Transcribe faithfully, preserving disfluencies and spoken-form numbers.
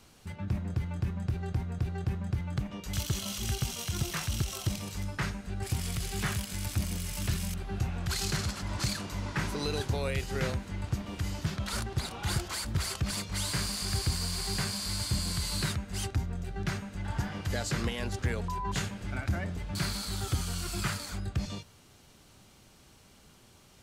It's a little boy drill. That's a man's drill. Can I try it?